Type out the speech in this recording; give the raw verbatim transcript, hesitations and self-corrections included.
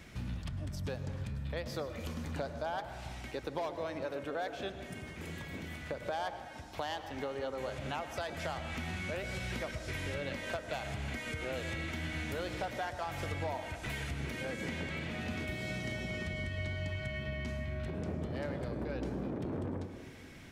and spin. Okay, so cut back, get the ball going the other direction, cut back, plant, and go the other way. An outside chop. Ready? Go. Good, and cut back. Good. Really cut back onto the ball. Good. There we go, good.